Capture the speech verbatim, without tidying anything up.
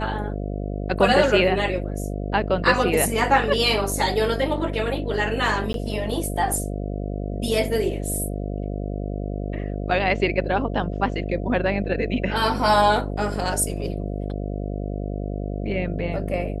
fuera de lo ordinario, pues. Acontecida. Acontecida también, o sea, yo no tengo por qué manipular nada. Mis guionistas, diez de diez. Van a decir que trabajo tan fácil, que mujer tan entretenida. Ajá, ajá, así mismo. Bien, bien. Ok.